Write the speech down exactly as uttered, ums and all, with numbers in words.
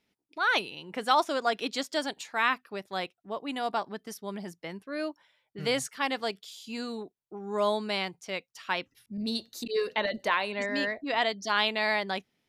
lying, because also it like it just doesn't track with like what we know about what this woman has been through. Mm. This kind of like cute romantic type meet cute at a diner meet cute at a diner and like